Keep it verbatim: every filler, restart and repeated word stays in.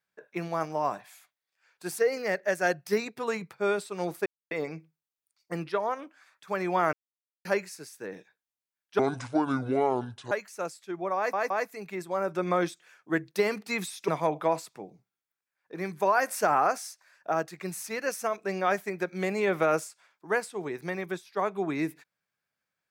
in one life, to seeing it as a deeply personal thing. And John twenty-one takes us there. John twenty-one takes us to what I, I think is one of the most redemptive stories in the whole gospel. It invites us uh, to consider something I think that many of us wrestle with, many of us struggle with,